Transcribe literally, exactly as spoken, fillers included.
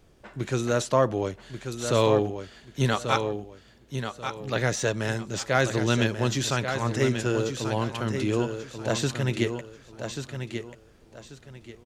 because of that Star Boy. Because of that so, Star Boy. You know, so, I, you know, so, I, like I said, man, the sky's like the limit. Said, man, Once you sign Conte to a long-term deal, that's just gonna get. That's just gonna get. That's just gonna get.